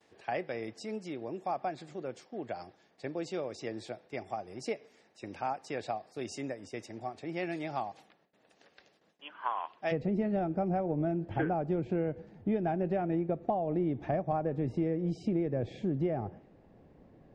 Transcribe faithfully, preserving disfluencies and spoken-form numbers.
台北经济文化办事处的处长陈伯秀先生电话连线，请他介绍最新的一些情况。陈先生您好。你好。哎，陈先生，刚才我们谈到就是越南的这样的一个暴力排华的这些一系列的事件啊，